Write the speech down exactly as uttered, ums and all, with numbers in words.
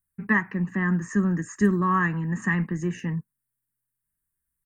back and found the cylinder still lying in the same position.